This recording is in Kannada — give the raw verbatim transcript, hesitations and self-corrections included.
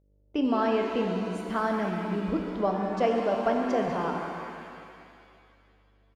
ಮಾಯತಿಂ ಸ್ಥಾನಂ ವಿಭುತ್ವಂ ಚೈವ ಪಂಚಧಾ